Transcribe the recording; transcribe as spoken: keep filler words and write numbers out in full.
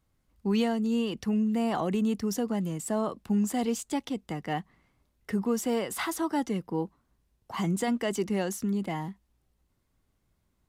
우연히 동네 어린이 도서관에서 봉사를 시작했다가 그곳에 사서가 되고 관장까지 되었습니다.